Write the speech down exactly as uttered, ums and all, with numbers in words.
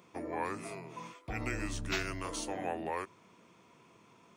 wife. You niggas getting that's on my life.